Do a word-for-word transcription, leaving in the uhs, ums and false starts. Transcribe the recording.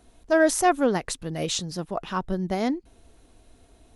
There are several explanations of what happened then.